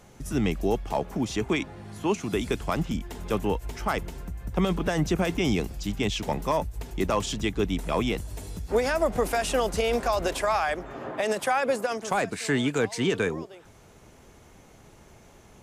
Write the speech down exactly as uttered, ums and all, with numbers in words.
自美国跑酷协会所属的一个团体，叫做 Tribe。他们不但接拍电影及电视广告，也到世界各地表演。We have a professional team called the Tribe, and the Tribe has done. Tribe 是一个职业队伍。